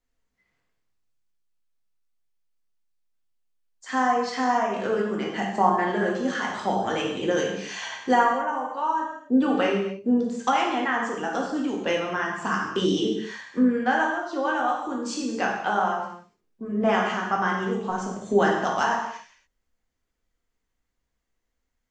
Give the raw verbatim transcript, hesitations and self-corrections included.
ใช่ ๆ เออ อยู่ในแพลตฟอร์มนั้นเลยที่ขายของ อะไรอย่างงี้เลย แล้วเราก็อยู่ไป อืม ส เอ๊ย อันเนี้ยนานสุดแล้ว ก็คืออยู่ไปประมาณ สาม ปี อืม แล้วเราก็คิดว่า เราก็คุ้นชินกับ เอ่อ อืม แนวทางประมาณนี้อยู่พอสมควร แต่ว่า